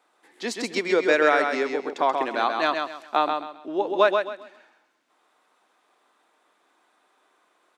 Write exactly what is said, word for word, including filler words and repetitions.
Just, Just to give you a better idea of what we're talking about. Now, um, what, what